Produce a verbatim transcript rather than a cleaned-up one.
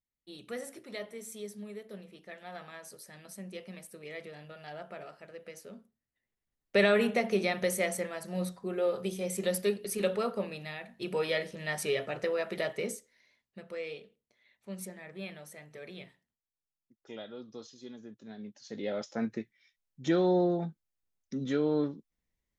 Y pues es que Pilates sí es muy de tonificar nada más, o sea, no sentía que me estuviera ayudando nada para bajar de peso. Pero ahorita que ya empecé a hacer más músculo, dije, si lo estoy, si lo puedo combinar y voy al gimnasio y aparte voy a Pilates, me puede funcionar bien, o sea, en teoría. Claro, dos sesiones de entrenamiento sería bastante. Yo, yo